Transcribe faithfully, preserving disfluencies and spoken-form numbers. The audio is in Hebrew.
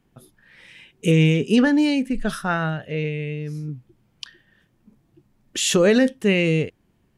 אם אני הייתי ככה שואלת